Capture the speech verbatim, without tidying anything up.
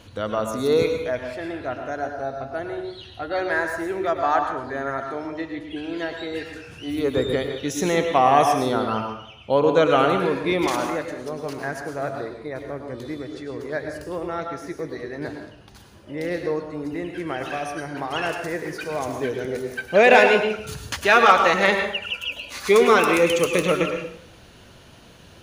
तो बस ये एक्शन ही करता रहता है, पता नहीं अगर मैं सीरूँ का बाहर छोड़ देना तो मुझे यकीन है कि ये देखें इसने पास नहीं आना। और उधर रानी मुर्गी मारी है चूज़ों को, मैं इसको ज़रा देख के आता हूँ, गंदी बच्ची हो गया, इसको ना किसी को दे देना। ये दो तीन दिन की हमारे पास मेहमान है, फिर इसको हम दे देंगे। ओए रानी क्या बातें हैं, क्यों मार रही है छोटे छोटे?